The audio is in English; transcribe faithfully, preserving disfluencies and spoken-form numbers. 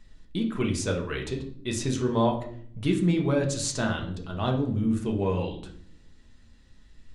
Equally celebrated is his remark, "Give me where to stand and I will move the world."